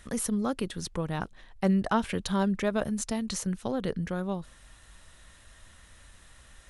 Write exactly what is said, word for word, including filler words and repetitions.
Some luggage was brought out, and after a time Drebber and Stangerson followed it and drove off.